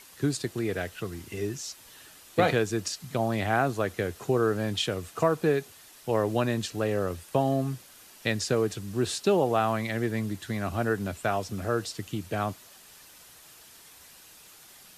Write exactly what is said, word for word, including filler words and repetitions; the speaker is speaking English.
acoustically it actually is, because right. it only has like a quarter of an inch of carpet or a one inch layer of foam. And so it's we're still allowing everything between one hundred and one thousand hertz to keep bouncing.